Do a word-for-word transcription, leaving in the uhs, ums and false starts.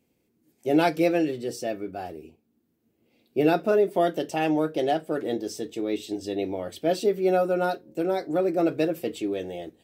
You're not giving to just everybody. You're not putting forth the time, work, and effort into situations anymore, especially if you know they're not they're not really going to benefit you in the end.